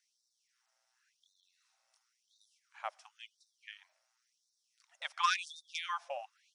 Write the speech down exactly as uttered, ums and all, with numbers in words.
have to link to the chain. If God is powerful,